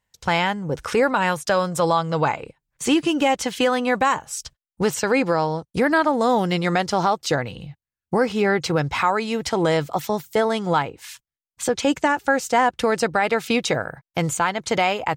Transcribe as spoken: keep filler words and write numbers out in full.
plan with clear milestones along the way, so you can get to feeling your best. With Cerebral, you're not alone in your mental health journey. We're here to empower you to live a fulfilling life. So take that first step towards a brighter future and sign up today at